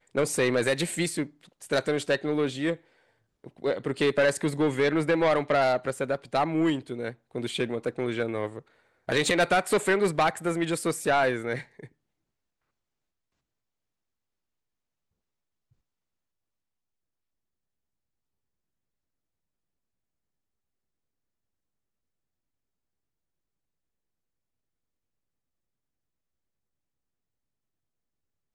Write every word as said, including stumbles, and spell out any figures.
Não sei, mas é difícil, se tratando de tecnologia, porque parece que os governos demoram para para se adaptar muito, né? Quando chega uma tecnologia nova. A gente ainda tá sofrendo os baques das mídias sociais, né?